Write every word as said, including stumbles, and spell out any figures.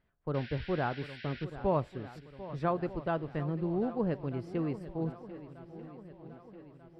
Foram perfurados tantos poços. Já o deputado Fernando Hugo reconheceu o esforço